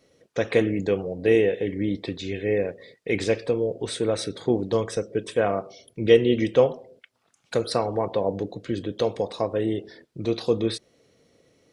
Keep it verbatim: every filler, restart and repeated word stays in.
T'as qu'à lui demander et lui, il te dirait euh, exactement où cela se trouve. Donc, ça peut te faire gagner du temps. Comme ça, au moins, tu auras beaucoup plus de temps pour travailler d'autres dossiers.